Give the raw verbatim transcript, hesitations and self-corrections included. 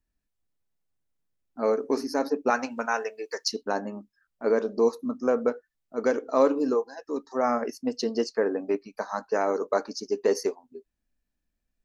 और उस हिसाब से प्लानिंग बना लेंगे, एक अच्छी प्लानिंग। अगर दोस्त मतलब अगर और भी लोग हैं तो थोड़ा इसमें चेंजेस कर लेंगे कि कहाँ क्या और बाकी चीजें कैसे होंगी।